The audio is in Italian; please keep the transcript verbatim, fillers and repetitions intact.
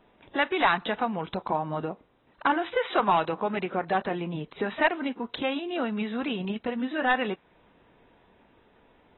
La bilancia fa molto comodo. Allo stesso modo, come ricordato all'inizio, servono i cucchiaini o i misurini per misurare le